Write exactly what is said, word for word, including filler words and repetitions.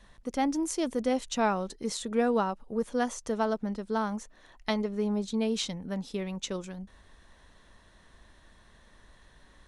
The tendency of the deaf child is to grow up with less development of lungs and of the imagination than hearing children.